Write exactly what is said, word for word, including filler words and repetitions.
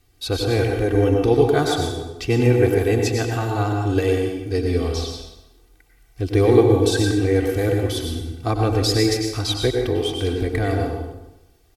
Sacer, pero en todo caso, tiene referencia a la ley de Dios. El teólogo Sinclair Ferguson habla de seis aspectos del pecado.